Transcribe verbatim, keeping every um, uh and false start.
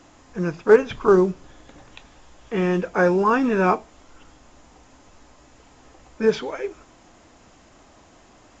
and a threaded screw, and I line it up this way.